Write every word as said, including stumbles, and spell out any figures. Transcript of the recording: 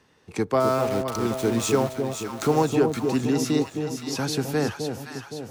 Quelque part, trouver une solution. Comment Dieu a pu te laisser ça se faire?